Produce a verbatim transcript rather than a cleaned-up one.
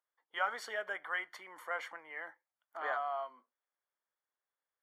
You obviously had that great team freshman year. Yeah. Um,